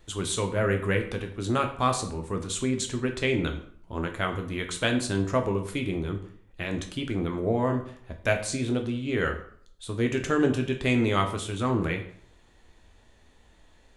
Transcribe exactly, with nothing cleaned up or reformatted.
was so very great that it was not possible for the Swedes to retain them, on account of the expense and trouble of feeding them, and keeping them warm at that season of the year. So they determined to detain the officers only,